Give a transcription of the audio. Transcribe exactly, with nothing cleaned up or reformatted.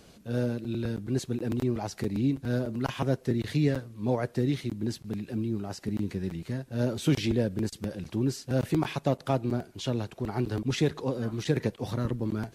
بالنسبة للأمنيين والعسكريين، ملاحظات تاريخية، موعد تاريخي بالنسبة للأمنيين والعسكريين كذلك سجل بالنسبة لتونس. في محطات قادمة إن شاء الله تكون عندهم مشاركة أخرى ربما